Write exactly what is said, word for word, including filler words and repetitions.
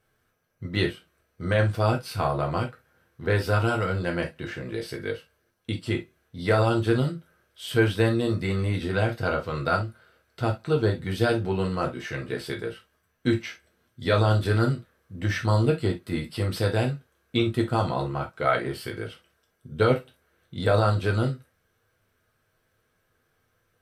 bir. Menfaat sağlamak ve zarar önlemek düşüncesidir. iki. Yalancının, sözlerinin dinleyiciler tarafından tatlı ve güzel bulunma düşüncesidir. üç. Yalancının, düşmanlık ettiği kimseden intikam almak gayesidir. dört. Yalancının,